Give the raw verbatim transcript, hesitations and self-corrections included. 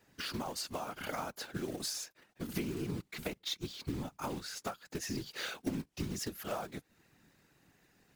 Schmaus war ratlos. Wem quetsch ich nur aus, dachte sich um diese Frage